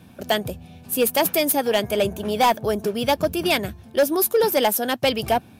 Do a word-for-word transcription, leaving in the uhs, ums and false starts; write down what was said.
Importante, si estás tensa durante la intimidad o en tu vida cotidiana, los músculos de la zona pélvica